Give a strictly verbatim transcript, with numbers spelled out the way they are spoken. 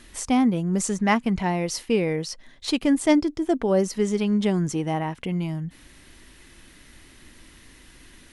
Standing Missus McIntyre's fears, she consented to the boys visiting Jonesy that afternoon.